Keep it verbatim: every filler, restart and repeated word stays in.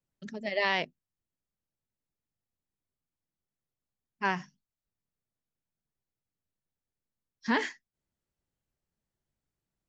เข้าใจได้ค่ะฮะ